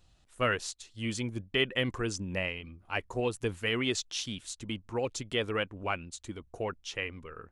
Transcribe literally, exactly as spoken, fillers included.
First, using the dead emperor's name, I caused the various chiefs to be brought together at once to the court chamber.